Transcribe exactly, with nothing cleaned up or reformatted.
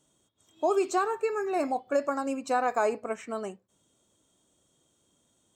हो विचारा की म्हणले, मोकळेपणाने विचारा, काही प्रश्न नाही.